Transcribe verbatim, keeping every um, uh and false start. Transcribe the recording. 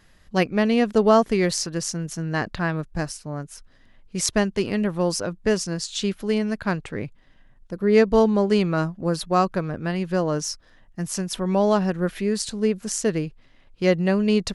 Like many of the wealthier citizens in that time of pestilence, he spent the intervals of business chiefly in the country. The agreeable Melema was welcome at many villas, and since Romola had refused to leave the city, he had no need to